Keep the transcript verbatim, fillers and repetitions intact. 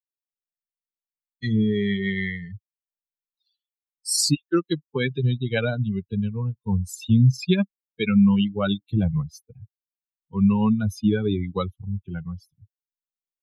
Eh, sí creo que puede tener, llegar a nivel, tener una conciencia, pero no igual que la nuestra, o no nacida de igual forma que la nuestra.